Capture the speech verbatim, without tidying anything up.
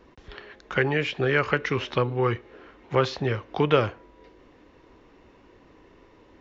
конечно я хочу с тобой во сне куда